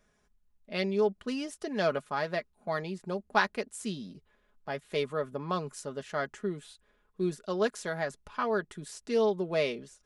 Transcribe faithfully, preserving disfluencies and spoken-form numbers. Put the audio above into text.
And you'll please to notify that Corny's no quack at sea, by favor of the monks of the Chartreuse, whose elixir has power to still the waves,